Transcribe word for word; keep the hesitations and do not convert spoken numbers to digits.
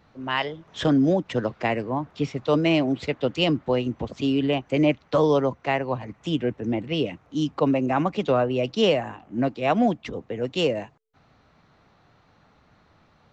Mal, son muchos los cargos, que se tome un cierto tiempo, es imposible tener todos los cargos al tiro el primer día. Y convengamos que todavía queda, no queda mucho, pero queda.